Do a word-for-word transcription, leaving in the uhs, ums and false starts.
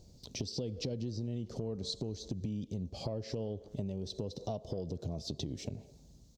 Just like judges in any court are supposed to be impartial, and they were supposed to uphold the Constitution.